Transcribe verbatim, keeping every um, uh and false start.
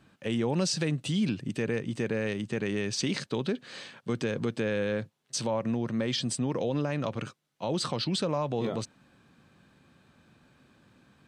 ein Ionenventil in dieser, in dieser, in dieser Sicht, oder? Wo du, wo du zwar nur, meistens nur online, aber alles kannst rauslassen, wo, ja. was